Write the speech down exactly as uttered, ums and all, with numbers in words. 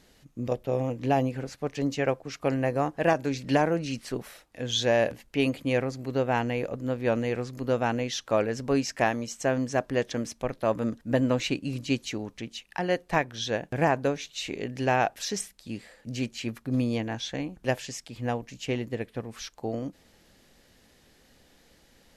bo to dla nich rozpoczęcie roku szkolnego, radość dla rodziców, że w pięknie rozbudowanej, odnowionej, rozbudowanej szkole z boiskami, z całym zapleczem sportowym będą się ich dzieci uczyć, ale także radość dla wszystkich dzieci w gminie naszej, dla wszystkich nauczycieli, dyrektorów szkół.